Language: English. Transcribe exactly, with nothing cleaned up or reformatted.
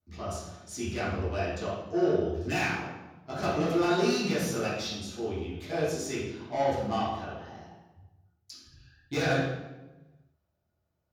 plus see gambleware dot org. Now, a couple of La Liga selections for you, courtesy of Mark O'Hare. Yeah,